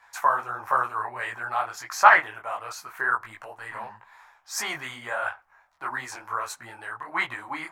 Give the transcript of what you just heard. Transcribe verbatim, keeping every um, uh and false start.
it's farther and farther away. They're not as excited about us, the fair people. They don't see the uh, the reason for us being there, but we do. We